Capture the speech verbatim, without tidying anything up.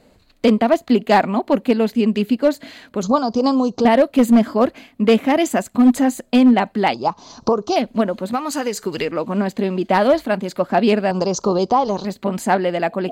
intentaba explicar, ¿no? Porque los científicos, pues bueno, tienen muy claro que es mejor dejar esas conchas en la playa. ¿Por qué? Bueno, pues vamos a descubrirlo con nuestro invitado. Es Francisco Javier de Andrés Coveta, él es responsable de la colección